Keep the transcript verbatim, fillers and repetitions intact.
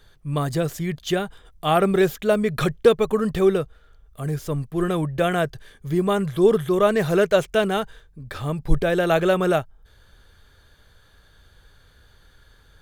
माझ्या सीटच्या आर्मरेस्टला मी घट्ट पकडून ठेवलं आणि संपूर्ण उड्डाणात विमान जोरजोराने हलत असताना घाम फुटायला लागला मला.